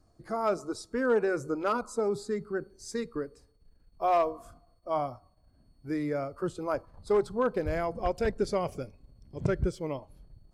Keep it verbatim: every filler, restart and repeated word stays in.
Because the Spirit is the not-so-secret secret of uh, the uh, Christian life. So it's working. Now, I'll, I'll take this off then. I'll take this one off.